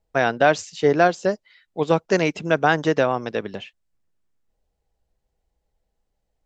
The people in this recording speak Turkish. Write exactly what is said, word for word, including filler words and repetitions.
olmayan ders şeylerse uzaktan eğitimle bence devam edebilir.